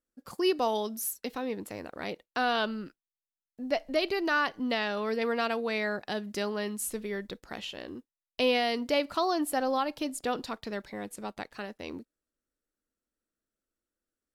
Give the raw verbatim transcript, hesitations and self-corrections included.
Klebold's, if I'm even saying that right, um, th- they did not know, or they were not aware of Dylan's severe depression. And Dave Collins said a lot of kids don't talk to their parents about that kind of thing.